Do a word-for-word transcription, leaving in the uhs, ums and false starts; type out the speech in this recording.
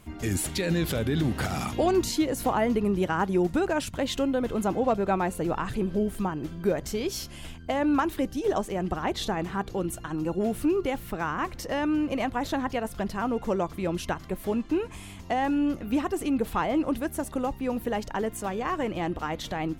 ist Jennifer De Luca. Und hier ist vor allen Dingen die Radio-Bürgersprechstunde mit unserem Oberbürgermeister Joachim Hofmann-Göttich. Ähm, Manfred Diehl aus Ehrenbreitstein hat uns angerufen. Der fragt, ähm, in Ehrenbreitstein hat ja das Brentano-Kolloquium stattgefunden. Ähm, wie hat es Ihnen gefallen und wird es das Kolloquium vielleicht alle zwei Jahre in Ehrenbreitstein